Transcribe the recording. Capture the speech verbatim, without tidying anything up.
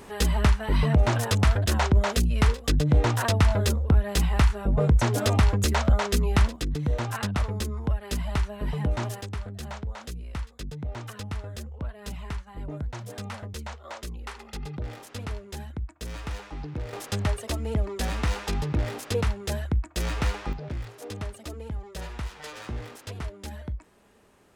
I have, I have what I want, I want you. I want what I have, I want to know, I want to own you. I own what I have, I have what I want, I want you. I want what I have, I want to know, I want to own you. Mirumba, danza con mirumba, mirumba, danza con mirumba, mirumba.